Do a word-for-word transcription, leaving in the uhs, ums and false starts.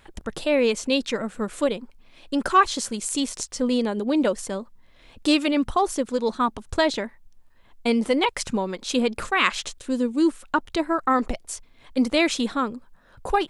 the precarious nature of her footing, incautiously ceased to lean on the window-sill, gave an impulsive little hop of pleasure, and the next moment she had crashed through the roof up to her armpits, and there she hung, quite